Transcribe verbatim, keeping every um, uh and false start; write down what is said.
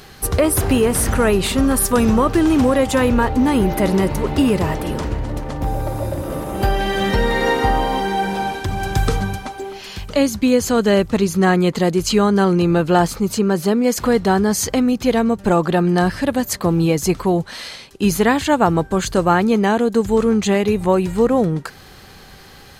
S B S Croatian na svojim mobilnim uređajima, na internetu i radiju. S B S odaje priznanje tradicionalnim vlasnicima zemlje s koje danas emitiramo program na hrvatskom jeziku. Izražavamo poštovanje narodu Vurundjeri Voi Vurung.